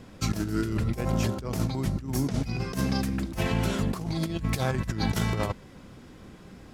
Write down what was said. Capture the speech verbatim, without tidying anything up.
Met je dat moet doen, kom je kijken.